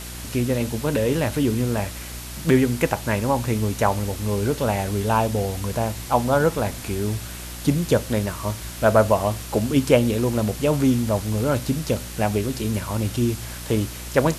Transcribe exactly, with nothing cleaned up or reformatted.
kia cho anh em cũng có để ý là ví dụ như là build trong cái tập này đúng không, thì người chồng là một người rất là reliable, người ta ông đó rất là kiểu chính trực này nọ, và bà vợ cũng y chang vậy luôn, là một giáo viên và một người rất là chính trực, làm việc với chị nhỏ này kia. Thì trong cái